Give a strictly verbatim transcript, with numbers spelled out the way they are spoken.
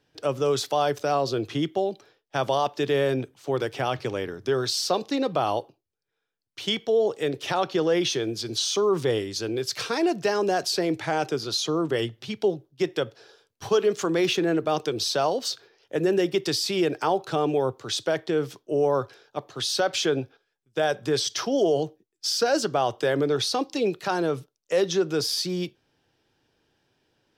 of those five thousand people have opted in for the calculator. There is something about people and calculations and surveys, and it's kind of down that same path as a survey. People get to put information in about themselves, and then they get to see an outcome or a perspective or a perception that this tool says about them. And there's something kind of edge of the seat